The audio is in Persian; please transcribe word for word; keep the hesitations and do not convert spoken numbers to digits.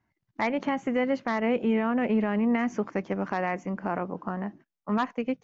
ولی کسی دلش برای ایران و ایرانی نسوخته که بخواد از این کارا بکنه. اون وقت دیگه